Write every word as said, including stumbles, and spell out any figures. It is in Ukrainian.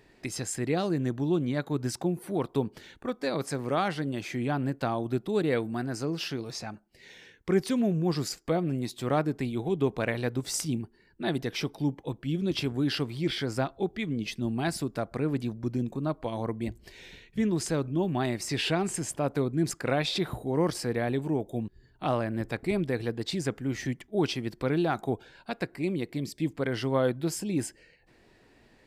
Після серіалу не було ніякого дискомфорту, проте оце враження, що я не та аудиторія, в мене залишилося. При цьому можу з впевненістю радити його до перегляду всім, навіть якщо клуб опівночі вийшов гірше за опівнічну месу та привидів будинку на пагорбі. Він усе одно має всі шанси стати одним з кращих хорор-серіалів року. Але не таким, де глядачі заплющують очі від переляку, а таким, яким співпереживають до сліз.